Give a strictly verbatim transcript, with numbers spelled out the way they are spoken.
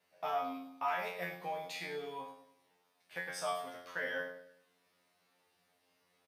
Um, I am going to kick us off with a prayer.